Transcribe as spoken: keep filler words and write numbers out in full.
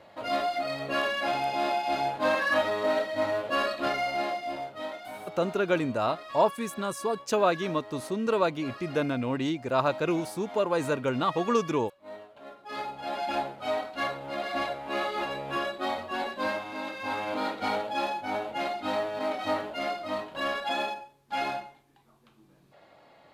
ತಂತ್ರಗಳಿಂದ ಆಫೀಸ್ನ ಸ್ವಚ್ಛವಾಗಿ ಮತ್ತು ಸುಂದ್ರವಾಗಿ ಇಟ್ಟಿದ್ದನ್ನ ನೋಡಿ ಗ್ರಾಹಕರು ಸೂಪರ್ವೈಸರ್ಗಳ್ನ ಹೊಗಳಿದ್ರು.